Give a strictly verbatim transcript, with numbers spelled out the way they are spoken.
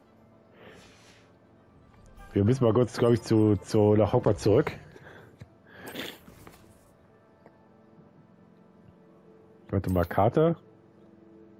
Wir müssen mal kurz, glaube ich, zu, zu nach Hogwarts zurück. Warte mal, Karte.